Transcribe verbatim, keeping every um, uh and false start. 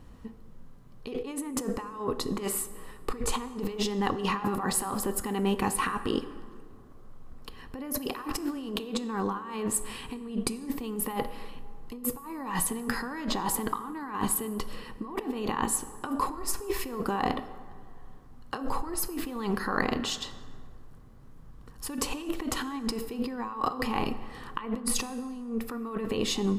It isn't about this pretend vision that we have of ourselves that's going to make us happy. But as we actively engage in our lives and we do things that inspire us and encourage us and honor us and motivate us, of course we feel good. Of course we feel encouraged. So take the time to figure out, okay, I've been struggling for motivation.